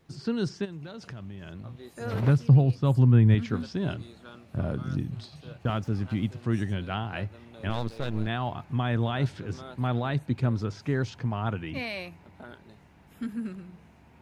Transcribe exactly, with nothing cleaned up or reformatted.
as soon as sin does come in, uh, that's the whole self-limiting nature of sin. Uh, God says, if you eat the fruit, you're going to die. And all of a sudden, now my life is my life becomes a scarce commodity. Hey.